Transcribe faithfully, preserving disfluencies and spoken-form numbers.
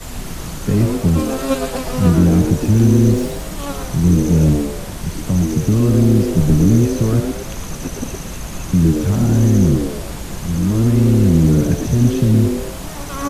faithful with the opportunities, with the responsibilities, with the resource, your time, your money, and your attention.